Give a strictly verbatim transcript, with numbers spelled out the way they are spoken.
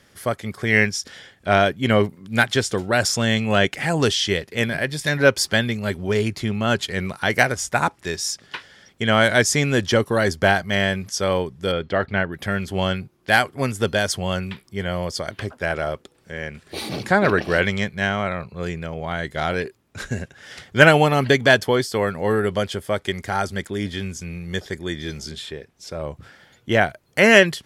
fucking clearance, uh, you know, not just the wrestling, like hella shit. And I just ended up spending like way too much, and I got to stop this. You know, I, I seen the Jokerized Batman, so the Dark Knight Returns one. That one's the best one, you know, so I picked that up, and I'm kind of regretting it now. I don't really know why I got it. Then I went on Big Bad Toy Store and ordered a bunch of fucking Cosmic Legions and Mythic Legions and shit. So, yeah. And